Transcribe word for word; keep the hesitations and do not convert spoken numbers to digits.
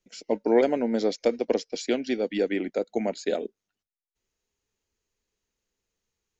El problema només ha estat de prestacions i de viabilitat comercial.